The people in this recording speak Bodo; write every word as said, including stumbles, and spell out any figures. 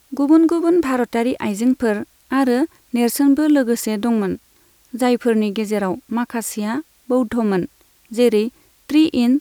गुबुन गुबुन भारतारि आइजेंफोर आरो नेरसोनबो लोगोसे दंमोन, जायफोरनि गेजेराव माखासेआ बौद्धमोन, जेरै ट्री इन